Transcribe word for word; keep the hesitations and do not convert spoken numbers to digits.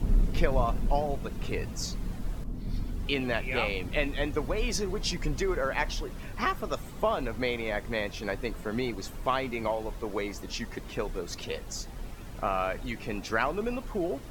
kill off all the kids in that yep. game. And and the ways in which you can do it are actually half of the fun of Maniac Mansion, I think, for me, was finding all of the ways that you could kill those kids. Uh, you can drown them in the pool,